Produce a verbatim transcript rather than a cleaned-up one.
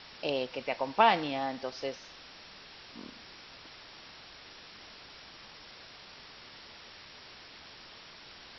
eh, que te acompaña. Entonces,